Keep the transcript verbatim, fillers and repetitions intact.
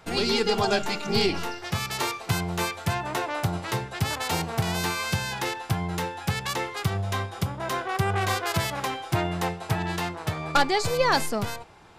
Ми їдемо на пікнік. А де ж м'ясо?